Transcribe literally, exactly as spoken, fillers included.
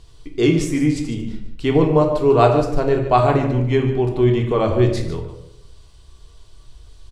এই সিরিজটি কেবলমাত্র রাজস্থানের পাহাড়ি দুর্গের উপর তৈরি করা হয়েছিল।